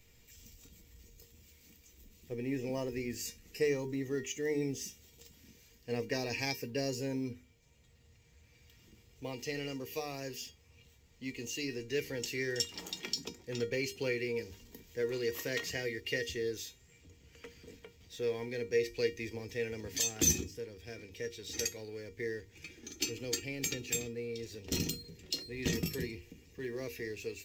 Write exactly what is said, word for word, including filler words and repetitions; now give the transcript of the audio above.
I've been using a lot of these K O Beaver Extremes, and I've got a half a dozen Montana number fives. You can see the difference here in the base plating, and that really affects how your catch is. So I'm going to base plate these Montana number fives instead of having catches stuck all the way up here. There's no hand tension on these, and these are pretty pretty rough here, so it's